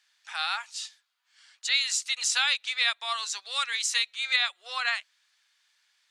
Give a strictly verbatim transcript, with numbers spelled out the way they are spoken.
part. Jesus didn't say give out bottles of water, he said give out water